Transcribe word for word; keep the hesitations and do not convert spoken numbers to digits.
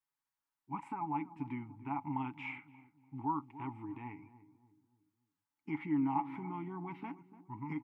What's that like to do that much work every day? If you're not familiar with it, mm-hmm. it